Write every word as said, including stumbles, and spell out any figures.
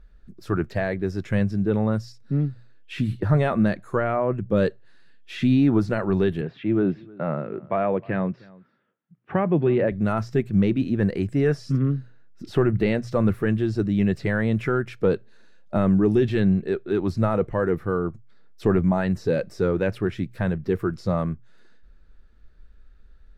sort of tagged as a transcendentalist. Mm. She hung out in that crowd, but she was not religious. She was, uh, by all accounts, probably agnostic, maybe even atheist. Mm-hmm. Sort of danced on the fringes of the Unitarian Church, but um, religion, it, it was not a part of her sort of mindset. So that's where she kind of differed some.